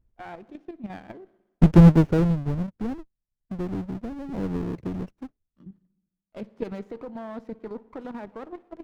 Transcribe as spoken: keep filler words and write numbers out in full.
Ay, qué genial. ¿Y tú no te sabes ninguna piano? ¿De Lady Gaga o de Taylor Swift? Es que me sé cómo, si es que busco los acordes, por